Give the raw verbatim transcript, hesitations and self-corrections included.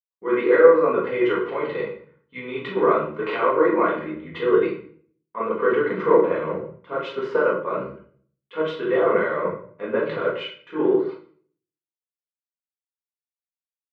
Where the arrows on the page are pointing, you need to run the Calibrate Linefeed utility. On the printer control panel, touch the Setup button. Touch the down arrow, and then touch Tools.